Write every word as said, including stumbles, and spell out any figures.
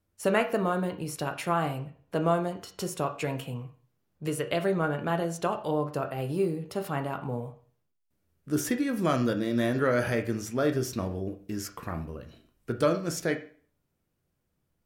So make the moment you start trying the moment to stop drinking. Visit every moment matters dot org dot a u to find out more. The city of London in Andrew O'Hagan's latest novel is crumbling. But don't mistake